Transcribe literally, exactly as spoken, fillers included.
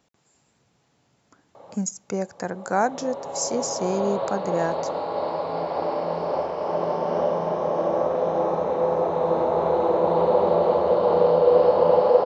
инспектор гаджет все серии подряд